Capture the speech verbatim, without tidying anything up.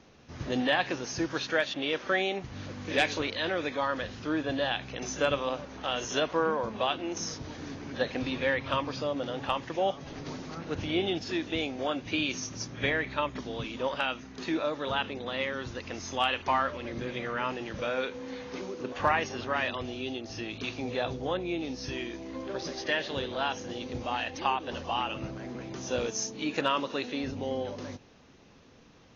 The neck is a super stretch neoprene. You actually enter the garment through the neck instead of a, a zipper or buttons that can be very cumbersome and uncomfortable. With the union suit being one piece, it's very comfortable. You don't have two overlapping layers that can slide apart when you're moving around in your boat. The price is right on the union suit. You can get one union suit for substantially less than you can buy a top and a bottom. So it's economically feasible.